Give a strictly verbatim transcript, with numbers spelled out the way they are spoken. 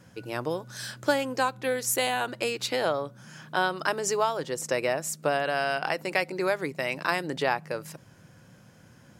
Gamble, playing Doctor Sam H. Hill. Um, I'm a zoologist, I guess, but uh, I think I can do everything. I am the Jack of...